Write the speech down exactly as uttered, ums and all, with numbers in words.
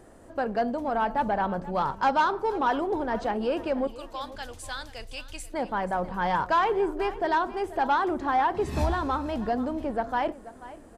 पर गंदम और आटा बरामद हुआ। अवाम को मालूम होना चाहिए कि मुल्क और कौम का नुकसान करके किसने फायदा उठाया। कायद हिज़्ब इख्तिलाफ ने सवाल उठाया कि सोलह माह में गंदम के ज़खायर